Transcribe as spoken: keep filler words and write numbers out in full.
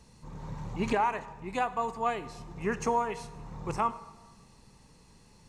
You got it. You got both ways. Your choice with Hump.